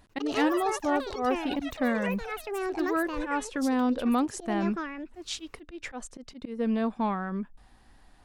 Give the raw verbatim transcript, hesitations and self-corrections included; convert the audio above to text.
And the animals loved Dorothy in turn. The word passed around amongst them that she could be trusted to do them no harm.